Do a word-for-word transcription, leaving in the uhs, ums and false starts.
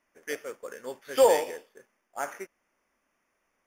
Prefer করেন, অভ্যাস হয়ে গেছে। আজকে